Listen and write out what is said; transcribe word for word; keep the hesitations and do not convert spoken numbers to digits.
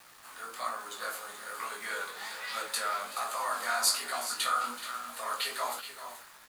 Their punter was definitely uh, really good. But uh, I thought our guys kick off return. I thought our kickoff kickoff